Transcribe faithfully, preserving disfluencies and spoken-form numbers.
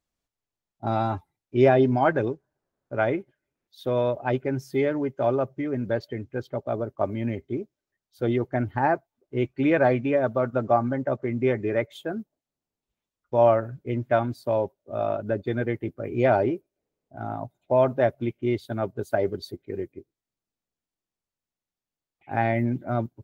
uh, A I model, right? So I can share with all of you in best interest of our community. So you can have a clear idea about the Government of India direction for in terms of uh, the generative A I uh, for the application of the cybersecurity. And uh,